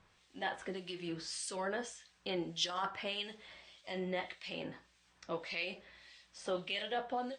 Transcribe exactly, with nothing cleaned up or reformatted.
That's gonna give you soreness in jaw pain and neck pain, okay? So get it up on the